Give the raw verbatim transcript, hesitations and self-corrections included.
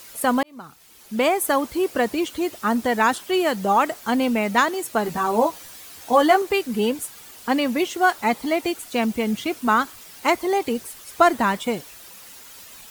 સમયમાં બે સૌથી પ્રતિષ્ઠિત આંતરરાષ્ટ્રીય દોડ અને મેદાની સ્પર્ધાઓ, ઓલિમ્પિક ગેમ્સ અને વિશ્વ એથ્લેટિક્સ ચેમ્પિયનશિપમાં એથ્લેટિક્સ સ્પર્ધા છે.